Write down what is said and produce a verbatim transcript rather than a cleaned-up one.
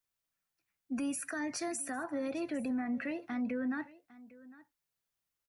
These sculptures are very rudimentary and do not